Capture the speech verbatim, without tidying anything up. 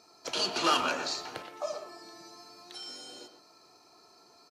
Plumbers.